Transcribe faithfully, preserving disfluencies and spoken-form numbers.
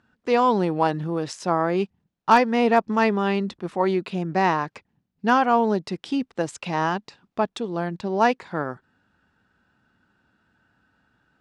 the only one who is sorry. I made up my mind before you came back, not only to keep this cat, but to learn to like her."